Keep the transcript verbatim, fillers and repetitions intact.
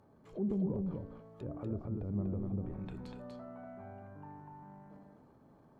und um Gott, der alles miteinander verbindet.